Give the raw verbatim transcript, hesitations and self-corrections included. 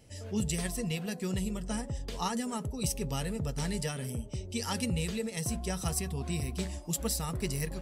उस जहर से नेबला क्यों नहीं मरता है? तो आज हम आपको इसके बारे में बताने जा रहे हैं कि आखिर नेबले में ऐसी क्या खासियत होती है कि उस पर सांप के जहर का